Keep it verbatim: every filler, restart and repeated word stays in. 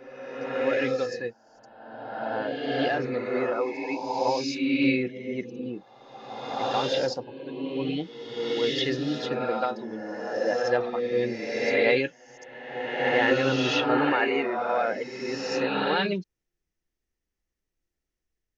هو إيريك جارسيا. دي أزمة كبيرة أوي، فريق ناقص كتير كتير كتير. أنت عندك شوية صفقات أولمو وتشيزني، تشيزني رجعته من الاعتزال حرفيا من الجزائر. يعني أنا مش هلوم عليه إن هو الكبير في السن، ويعني